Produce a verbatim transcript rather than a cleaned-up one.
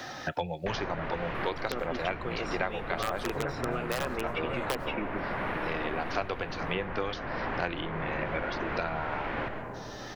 me pongo música, me pongo un podcast, pero al final ni siquiera hago caso a eso. Eh, lanzando pensamientos, tal, y me, me resulta